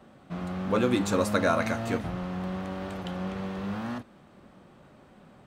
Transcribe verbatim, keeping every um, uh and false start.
Voglio vincerla sta gara, cacchio.